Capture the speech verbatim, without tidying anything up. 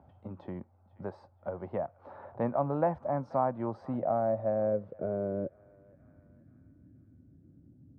into this over here. Then on the left hand side you'll see I have uh,